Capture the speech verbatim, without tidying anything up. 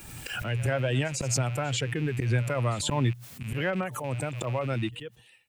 un travaillant, ça s'entend à chacune de tes interventions. On est vraiment content de t'avoir dans l'équipe.